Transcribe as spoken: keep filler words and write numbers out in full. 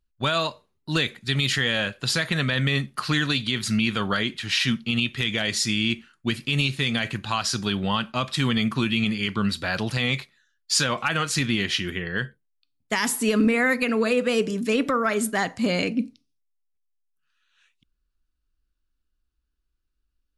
Well, look, Demetria, the Second Amendment clearly gives me the right to shoot any pig I see with anything I could possibly want, up to and including an Abrams battle tank. So I don't see the issue here. That's the American way, baby. Vaporize that pig.